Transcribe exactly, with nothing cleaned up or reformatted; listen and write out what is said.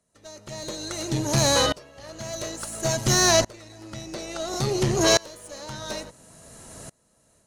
بكلمها أنا لسه فاكر من يومها ساعة